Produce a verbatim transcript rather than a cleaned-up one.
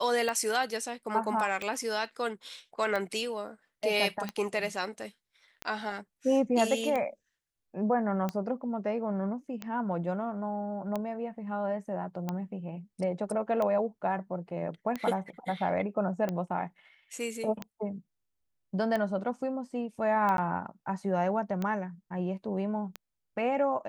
o de la ciudad, ya sabes, como Ajá, comparar la ciudad con, con Antigua, que pues qué exactamente. interesante. Ajá. Sí, fíjate Y que, bueno, nosotros como te digo, no nos fijamos, yo no, no, no me había fijado de ese dato, no me fijé. De hecho, creo que lo voy a buscar porque, pues, para, para saber y conocer, vos sabes. sí, sí. Este, donde nosotros fuimos, sí, fue a, a Ciudad de Guatemala, ahí estuvimos, pero